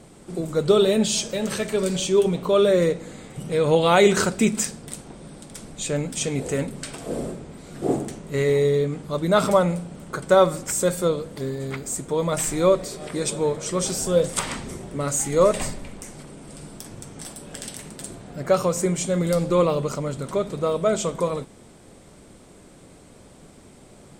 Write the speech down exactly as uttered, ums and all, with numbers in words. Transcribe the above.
הוא גדול, אין, אין חקר ואין שיעור מכל אה, אה, הוראה הלכתית ש, שניתן. אה, רבי נחמן כתב ספר אה, סיפורי מעשיות, יש בו שלוש עשרה מעשיות. וככה עושים שני מיליון דולר בחמש דקות. תודה רבה, ישר כוח.